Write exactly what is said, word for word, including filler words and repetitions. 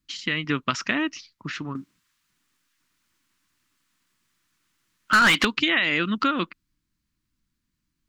Assiste ainda basquete? Costuma. Ah, então o que é? Eu nunca.